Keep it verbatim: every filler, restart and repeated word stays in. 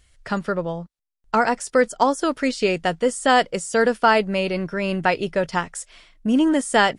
comfortable. Our experts also appreciate that this set is certified made in green by Ecotex, meaning the set